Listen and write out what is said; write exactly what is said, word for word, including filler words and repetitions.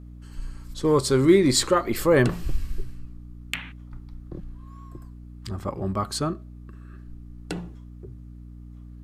So it's a really scrappy frame. Have that one back, son.